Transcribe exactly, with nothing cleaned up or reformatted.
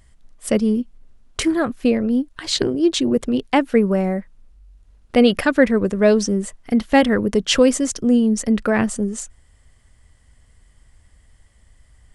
said he. "Do not fear me. I shall lead you with me everywhere." Then he covered her with roses and fed her with the choicest leaves and grasses.